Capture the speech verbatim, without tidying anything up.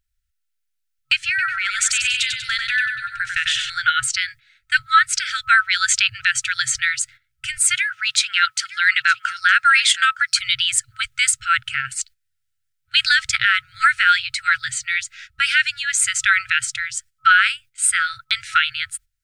If you're a real estate agent, lender, or professional in Austin that wants to help our real estate investor listeners, consider reaching out to learn about collaboration opportunities with this podcast. We'd love to add more value to our listeners by having you assist our investors buy, sell, and finance